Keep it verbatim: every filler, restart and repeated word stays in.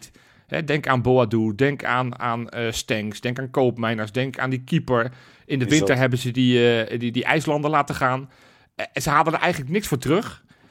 Hè, denk aan Boadu, denk aan, aan uh, Stenks, denk aan Koopmeiners, denk aan die keeper. In de winter hebben ze die, uh, die, die IJslander laten gaan. Uh, ze haalden er eigenlijk niks voor terug.